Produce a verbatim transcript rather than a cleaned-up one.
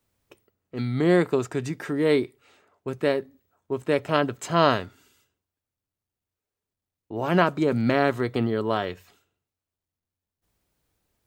and miracles could you create with that with that kind of time? Why not be a maverick in your life?